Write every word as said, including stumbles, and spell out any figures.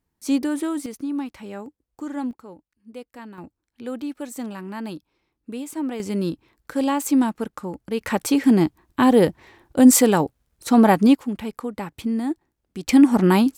जिद'जौ जिस्नि मायथाइयाव खुर्रमखौ देक्कानाव ल'धिफोरजों लांनानै बे साम्रायजोनि खोला सीमाफोरखौ रैखाथि होनो आरो ओनसोलाव सम्राटनि खुंथायखौ दाफिननो बिथोन हरनाय